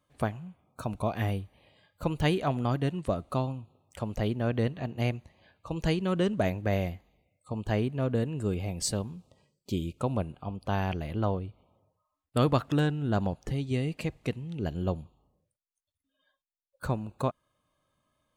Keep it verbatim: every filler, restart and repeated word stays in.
vắng, không có ai. Không thấy ông nói đến vợ con, không thấy nói đến anh em, không thấy nói đến bạn bè, không thấy nói đến người hàng xóm. Chỉ có mình ông ta lẻ loi. Nổi bật lên là một thế giới khép kín lạnh lùng. Không có